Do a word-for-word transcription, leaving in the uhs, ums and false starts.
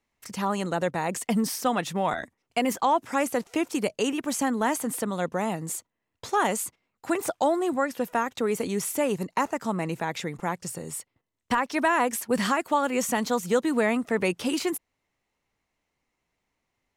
Italian leather bags, and so much more. And is all priced at fifty to eighty percent less than similar brands. Plus, Quince only works with factories that use safe and ethical manufacturing practices. Pack your bags with high-quality essentials you'll be wearing for vacations.